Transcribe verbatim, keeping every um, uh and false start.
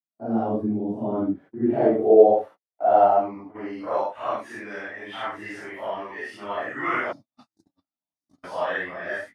and that was in wartime. We became fourth. Um, we got punked in the in the Champions League semi-final against United. We would have got anyway.